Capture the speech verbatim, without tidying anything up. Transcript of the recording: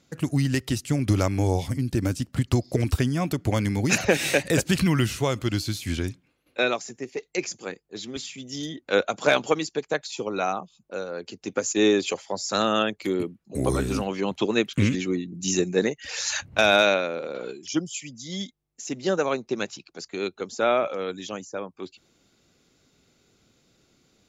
Où il est question de la mort, une thématique plutôt contraignante pour un humoriste. Explique-nous le choix un peu de ce sujet. Alors, c'était fait exprès. Je me suis dit, euh, après un premier spectacle sur l'art, euh, qui était passé sur France cinq, euh, bon, ouais. pas mal de gens ont vu en tournée, parce que mmh. je l'ai joué une dizaine d'années, euh, je me suis dit, c'est bien d'avoir une thématique, parce que comme ça, euh, les gens, ils savent un peu ce qu'ils